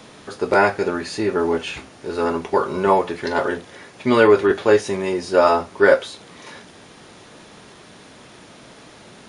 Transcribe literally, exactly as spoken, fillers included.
There's the back of the receiver, which is an important note if you're not re familiar with replacing these uh, grips.